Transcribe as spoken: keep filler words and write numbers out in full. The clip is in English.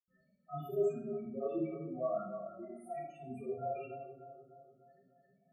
Unfortunately, those who are the affections of